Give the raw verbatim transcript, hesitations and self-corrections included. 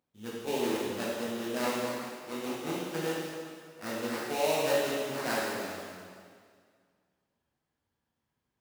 Napoleon had been denounced in the infinite as a four-headed tiger.